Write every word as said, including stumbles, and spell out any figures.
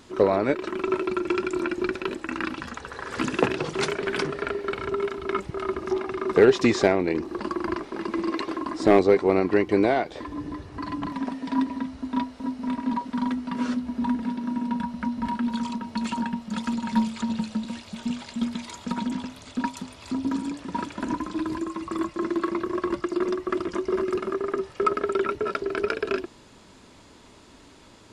Go on it. Thirsty sounding. Sounds like when I'm drinking that.